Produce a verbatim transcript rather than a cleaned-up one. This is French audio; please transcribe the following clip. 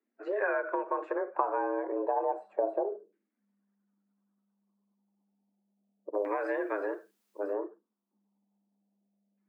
Dis euh, qu'on continue par euh, une dernière situation. Vas-y, vas-y, vas-y.